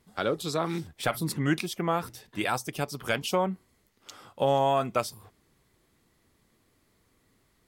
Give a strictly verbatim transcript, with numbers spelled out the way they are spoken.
Hallo zusammen. Ich habe es uns gemütlich gemacht. Die erste Kerze brennt schon. Und das...